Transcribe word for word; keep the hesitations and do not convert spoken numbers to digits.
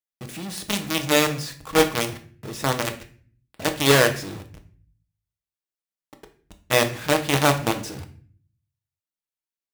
If you speak these names quickly, they sound like Heikki Eriksson and Heikki Hafnmundsen.